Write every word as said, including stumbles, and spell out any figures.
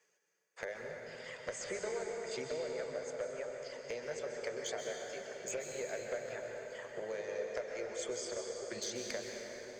فاهمني؟ بس في دول في دول جنب اسبانيا هي الناس ما بتتكلمش عليها كتير، زي البانيا وسويسرا، بلجيكا،